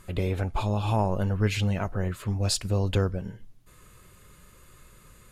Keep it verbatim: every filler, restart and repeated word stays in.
Dave and Paula Hall and originally operated from Westville, Durban.